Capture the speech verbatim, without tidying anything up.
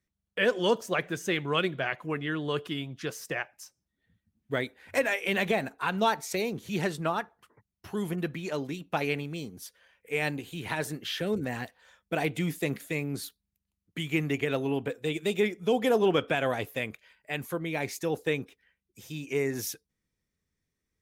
it looks like the same running back when you're looking just stats. Right. And, and again, I'm not saying he has not proven to be elite by any means, and he hasn't shown that, but I do think things begin to get a little bit, they, they get, they'll get a little bit better, I think. And for me, I still think he is